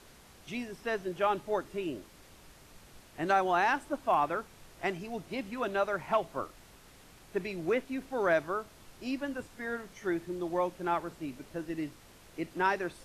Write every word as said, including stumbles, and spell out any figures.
Jesus says in John fourteen, "And I will ask the Father, and he will give you another helper, to be with you forever, even the Spirit of truth, whom the world cannot receive, because it is it neither